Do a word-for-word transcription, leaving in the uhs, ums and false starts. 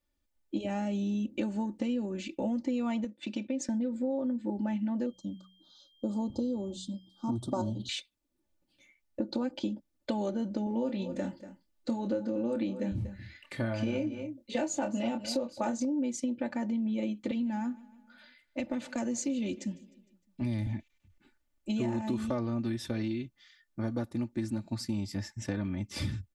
E aí eu voltei hoje. Ontem eu ainda fiquei pensando, eu vou ou não vou, mas não deu tempo. Eu voltei hoje. Muito bem. Rapaz, eu tô aqui toda dolorida, toda dolorida. Cara, Porque já sabe, né? A pessoa quase um mês sem ir pra academia e treinar é pra ficar desse jeito. é, E tu, tu aí, falando isso aí vai bater no peso na consciência, sinceramente.